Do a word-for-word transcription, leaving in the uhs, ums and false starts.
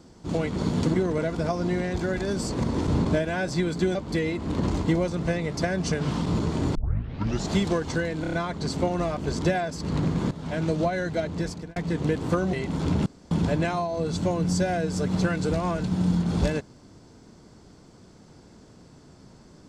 point three or whatever the hell the new Android is, and as he was doing the update, he wasn't paying attention. This keyboard tray knocked his phone off his desk, and the wire got disconnected mid-firmware. And now all his phone says, like, he turns it on, and it